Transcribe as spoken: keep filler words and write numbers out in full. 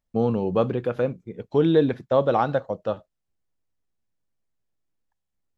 كمون وبابريكا، فاهم؟ كل اللي في التوابل عندك حطها.